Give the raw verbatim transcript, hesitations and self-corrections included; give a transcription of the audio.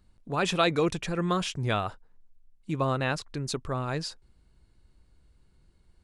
Why should I go to Chermashnya? Ivan asked in surprise.